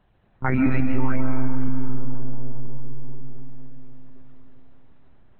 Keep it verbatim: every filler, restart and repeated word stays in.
Are you enjoying?